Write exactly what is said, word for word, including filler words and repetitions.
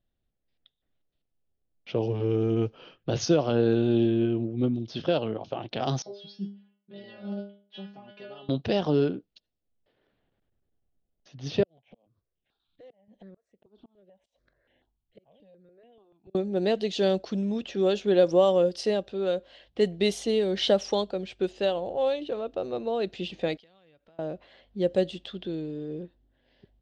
Genre, euh, ma sœur euh, ou même mon petit frère, je vais leur faire un câlin sans souci. Mais euh, tu vois, faire un câlin à mon père, euh, c'est différent, tu vois. Ouais, ah, moi, c'est complètement l'inverse. Et Ah ouais? que ma mère, euh, ouais, ma mère, dès que j'ai un coup de mou, tu vois, je vais la voir, euh, tu sais, un peu euh, tête baissée, euh, chafouin, comme je peux faire. Oh, oui, ça va pas, maman. Et puis, j'ai fait un câlin, il n'y a pas, il y a pas du tout de.